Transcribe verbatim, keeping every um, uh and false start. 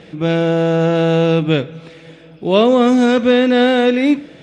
باب ووهبنا لك